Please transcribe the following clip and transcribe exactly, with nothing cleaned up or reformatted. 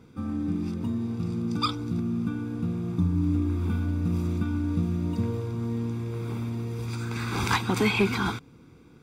I got a hiccup.